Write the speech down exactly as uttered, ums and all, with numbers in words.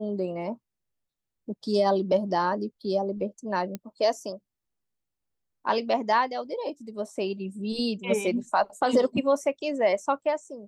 confundem, né? O que é a liberdade e o que é a libertinagem. Porque, assim, a liberdade é o direito de você ir e vir, de você, de fato, fazer o que você quiser. Só que, assim,